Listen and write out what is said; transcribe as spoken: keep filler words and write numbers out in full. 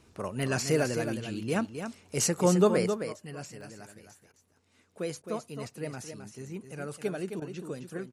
nella, nella sera della vigilia e secondo vescovo nella sera della festa. Questo, in estrema sintesi, era lo schema liturgico entro il